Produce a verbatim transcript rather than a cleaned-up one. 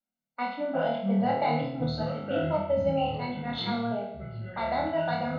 اکنون با اقتدار در یک مسابقه حافظه مبتنی بر شواهد قدم به قدم